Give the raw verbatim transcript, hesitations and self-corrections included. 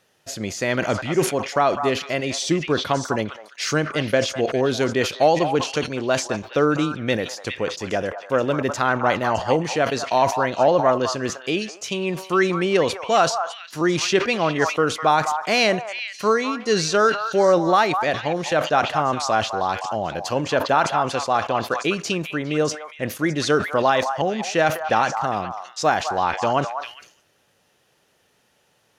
sesame salmon, a beautiful trout dish, and a super comforting shrimp and vegetable orzo dish, all of which took me less than thirty minutes to put together. For a limited time right now, Home Chef is offering all of our listeners eighteen free meals, plus free shipping on your first box and free dessert for life at homechef.com slash locked on. That's homechef.com slash locked on for eighteen free meals and free dessert for life. homechef.com slash locked on.